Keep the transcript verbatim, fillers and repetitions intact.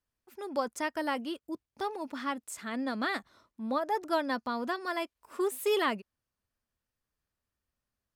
आफ्नो बच्चाका लागि उत्तम उपहार छान्नमा मद्दत गर्न पाउँदा मलाई खुसी लाग्यो।